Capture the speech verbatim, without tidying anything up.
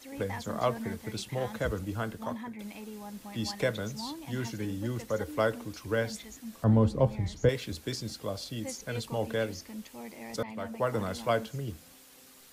planes are outfitted with a small cabin behind the cockpit. These cabins, usually used by the flight crew to rest, are most often spacious business class seats and a small galley. Sounds like quite a nice flight to me.